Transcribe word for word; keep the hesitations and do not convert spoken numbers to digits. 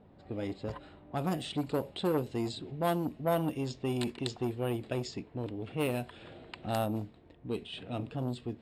excavator. I've actually got two of these. One one is the is the very basic model here, um, which um, comes with